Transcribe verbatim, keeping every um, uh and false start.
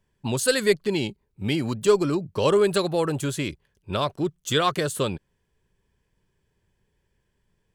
ముసలి వ్యక్తిని మీ ఉద్యోగులు గౌరవించకపోవడం చూసి నాకు చిరాకేస్తోంది.